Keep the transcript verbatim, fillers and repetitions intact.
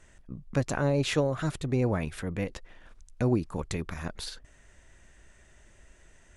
but I shall have to be away for a bit. A week or two, perhaps.